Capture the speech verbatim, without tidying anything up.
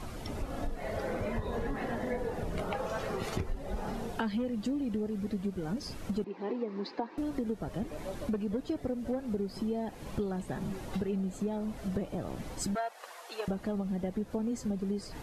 Akhir Juli dua ribu tujuh belas jadi hari yang mustahil dilupakan bagi bocah perempuan berusia belasan berinisial B L, sebab ia bakal menghadapi vonis majelis